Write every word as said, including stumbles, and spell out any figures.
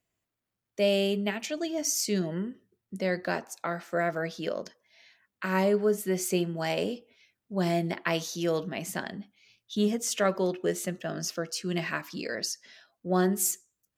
they naturally assume their guts are forever healed. I was the same way when I healed my son. He had struggled with symptoms for two and a half years. Once